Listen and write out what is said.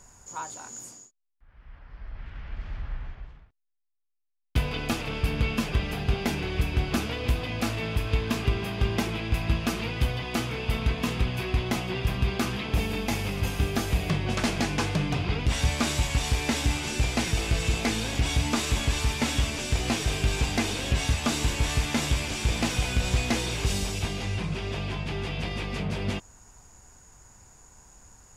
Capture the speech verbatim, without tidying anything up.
project.